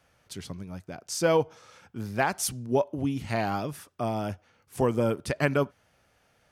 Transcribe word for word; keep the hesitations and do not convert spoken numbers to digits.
or something like that. So that's what we have uh, for the to end up